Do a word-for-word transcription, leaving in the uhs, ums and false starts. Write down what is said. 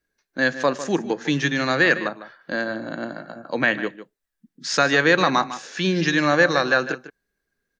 eh, fa il furbo, finge di non averla, eh, o meglio, sa di averla ma finge di non averla alle altre